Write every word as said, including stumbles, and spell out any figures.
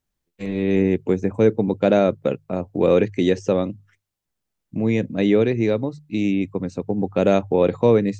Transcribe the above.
eh, pues dejó de convocar a, per- a jugadores que ya estaban muy mayores, digamos, y comenzó a convocar a jugadores jóvenes.